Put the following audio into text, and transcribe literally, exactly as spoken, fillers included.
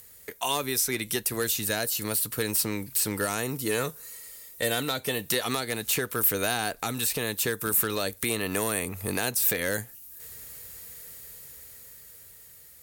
obviously to get to where she's at, she must have put in some, some grind, you know? And I'm not gonna di- I'm not gonna chirp her for that. I'm just gonna chirp her for like being annoying, and that's fair.